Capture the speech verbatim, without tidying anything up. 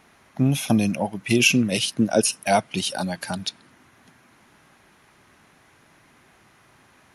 von den europäischen Mächten als erblich anerkannt.